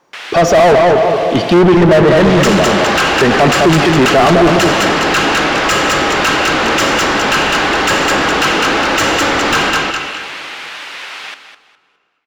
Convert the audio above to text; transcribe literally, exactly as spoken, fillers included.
Pass auf, ich gebe dir meine Handynummer, dann kannst du mich später anrufen.